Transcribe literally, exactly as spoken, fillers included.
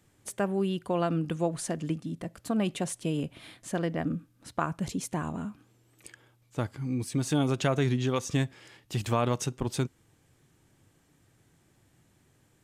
Stavují kolem dvě stě lidí. Tak co nejčastěji se lidem z páteří stává? Tak musíme si na začátek říct, že vlastně těch dvacet dva procent